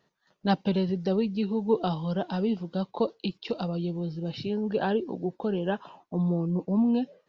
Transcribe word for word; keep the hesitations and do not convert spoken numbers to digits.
na Perezida w'igihugu ahora abivuga ko icyo abayobozi bashinzwe ari ugukorera umuntu umwe